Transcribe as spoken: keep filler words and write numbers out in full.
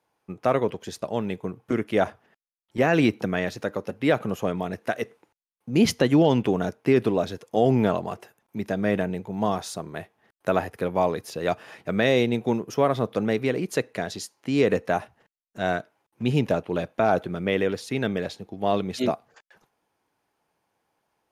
tarkoituksista on niin kuin pyrkiä jäljittämään ja sitä kautta diagnosoimaan, että, että mistä juontuu nämä tietynlaiset ongelmat, mitä meidän niin kuin maassamme tällä hetkellä vallitsee. Ja, ja me ei niin kuin, suoraan sanottuna, me ei vielä itsekään siis tiedetä, ää, mihin tämä tulee päätymään. Meillä ei ole siinä mielessä niin kuin valmista mm.